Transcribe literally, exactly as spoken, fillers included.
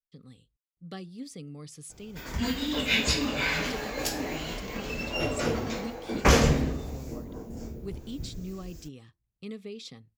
by using more sustainable forward. With each new idea, innovation,